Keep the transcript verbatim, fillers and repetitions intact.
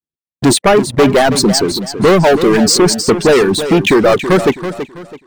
Despite big absences, Berhalter insists the players featured are perfect.